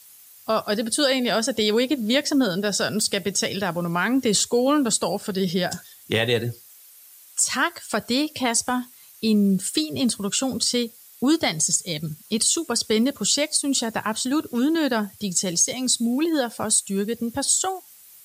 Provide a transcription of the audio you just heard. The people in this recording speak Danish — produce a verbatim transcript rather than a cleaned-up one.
Og, og det betyder egentlig også, at det er jo ikke virksomheden, der sådan skal betale det abonnement. Det er skolen, der står for det her. Ja, det er det. Tak for det, Kasper. En fin introduktion til uddannelsesappen. Et super spændende projekt, synes jeg, der absolut udnytter digitaliseringens muligheder for at styrke den person,